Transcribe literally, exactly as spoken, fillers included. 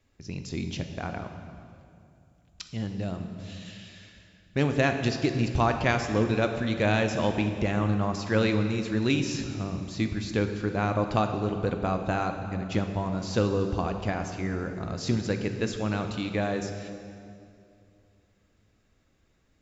magazine, so you can check that out. And um, man, with that, just getting these podcasts loaded up for you guys. I'll be down in Australia when these release. Um, super stoked for that. I'll talk a little bit about that. I'm going to jump on a solo podcast here uh, as soon as I get this one out to you guys.